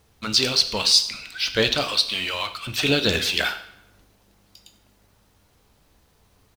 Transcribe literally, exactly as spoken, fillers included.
Kommen sie aus Boston, später aus New York und Philadelphia.